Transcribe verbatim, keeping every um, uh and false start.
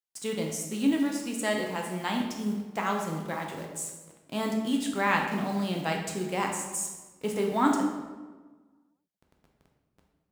students, the university said it has nineteen thousand graduates, and each grad can only invite two guests. If they want